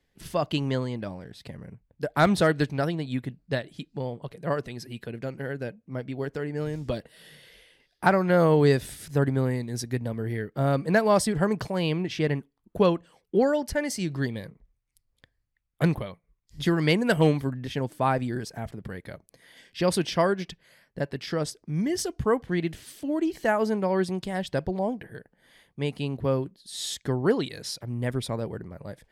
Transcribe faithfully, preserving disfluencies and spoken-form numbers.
fucking million dollars, Cameron. I'm sorry, there's nothing that you could that he. Well, okay, there are things that he could have done to her that might be worth thirty million, but I don't know if thirty million is a good number here. Um, in that lawsuit, Herman claimed she had an quote oral tenancy agreement, unquote. She remained in the home for an additional five years after the breakup. She also charged that the trust misappropriated forty thousand dollars in cash that belonged to her, making, quote, scurrilous, I never saw that word in my life,